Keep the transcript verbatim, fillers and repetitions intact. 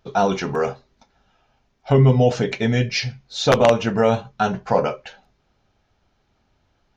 algebra: homomorphic image, subalgebra, and product.